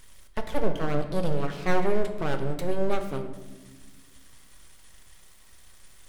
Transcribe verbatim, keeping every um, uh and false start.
I couldn't go on eating your hard-earned bread and doing nothing.